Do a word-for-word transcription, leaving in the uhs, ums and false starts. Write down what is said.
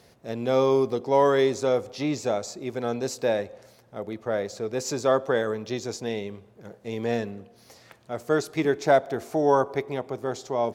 and know the glories of Jesus even on this day, uh, we pray. So this is our prayer in Jesus' name. Uh, amen. Uh, First Peter chapter four, picking up with verse twelve.